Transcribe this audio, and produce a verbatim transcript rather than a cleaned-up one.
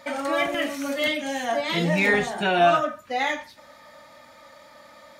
goodness sakes. And here's the... Oh, that's